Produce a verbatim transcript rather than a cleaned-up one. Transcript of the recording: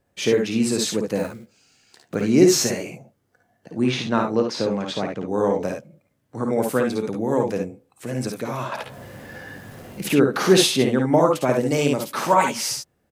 share Jesus with them. But he is saying that we should not look so much like the world, that we're more friends with the world than friends of God. If you're a Christian, you're marked by the name of Christ.